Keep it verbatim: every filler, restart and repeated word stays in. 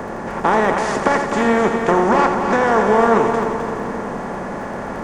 I expect you to rock their world.